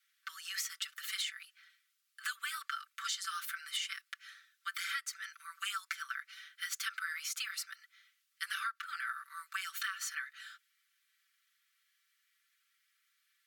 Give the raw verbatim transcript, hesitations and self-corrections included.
usage of the fishery. The whaleboat pushes off from the ship, with the headsman or whale killer as temporary steersman, and the harpooner or whale fastener